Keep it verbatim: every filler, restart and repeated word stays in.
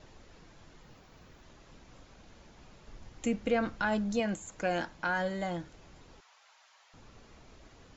ты прям агентская алле